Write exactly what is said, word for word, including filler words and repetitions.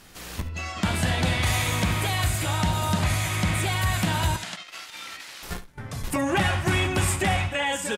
For every mistake, there's a